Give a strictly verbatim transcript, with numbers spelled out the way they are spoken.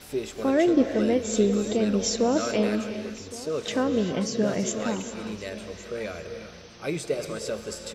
Foreign diplomacy can be suave and charming as well as tough. I used to ask myself this too.